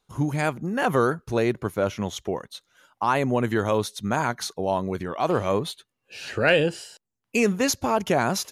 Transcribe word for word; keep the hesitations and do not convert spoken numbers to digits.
who have never played professional sports. I am one of your hosts, Max, along with your other host, Shreyas. In this podcast,